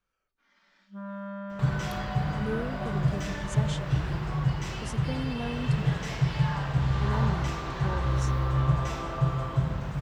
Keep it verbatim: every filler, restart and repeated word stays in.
Knew who would take possession was a thing known to men, and unknown to boys.